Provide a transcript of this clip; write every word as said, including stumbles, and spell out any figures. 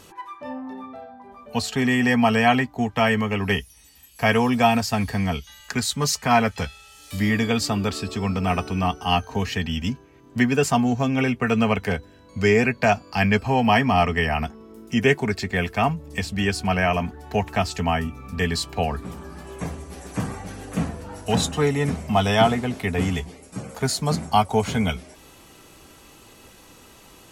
ഓസ്ട്രേലിയയിലെ മലയാളി കൂട്ടായ്മകളുടെ കരോൾ ഗാന സംഘങ്ങൾ ക്രിസ്മസ് കാലത്ത് വീടുകൾ സന്ദർശിച്ചുകൊണ്ട് നടത്തുന്ന ആഘോഷ രീതി വിവിധ സമൂഹങ്ങളിൽപ്പെടുന്നവർക്ക് വേറിട്ട അനുഭവമായി മാറുകയാണ്. ഇതേക്കുറിച്ച് കേൾക്കാം S B S Malayalam പോഡ്കാസ്റ്റുമായി Delys Paul. Australian മലയാളികൾക്കിടയിലെ Christmas ആഘോഷങ്ങൾ